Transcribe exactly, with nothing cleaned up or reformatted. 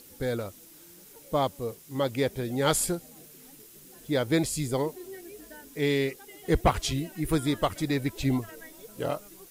s'appelle Pape Maguette Niasse, qui a vingt-six ans et est parti. Il faisait partie des victimes. Yeah.